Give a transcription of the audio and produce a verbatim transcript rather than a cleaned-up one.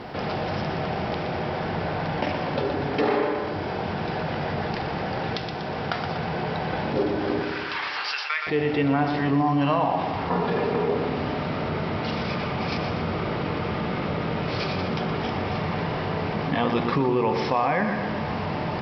It didn't last very long at all. That was a cool little fire.